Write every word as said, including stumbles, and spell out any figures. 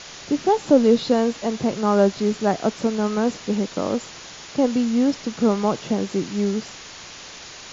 Different solutions and technologies like autonomous vehicles can be used to promote transit use.